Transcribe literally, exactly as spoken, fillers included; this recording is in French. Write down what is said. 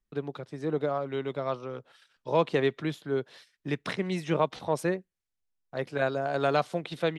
démocratiser le, gar le, le garage rock. Il y avait plus le, les prémices du rap français avec la, la, la, la funky family.